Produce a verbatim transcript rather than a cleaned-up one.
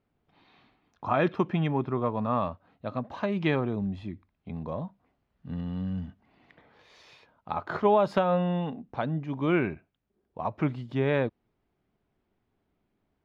과일 토핑이 뭐 들어가거나 약간 파이 계열의 음식인가? 음, 아 크로와상 반죽을 와플 기계에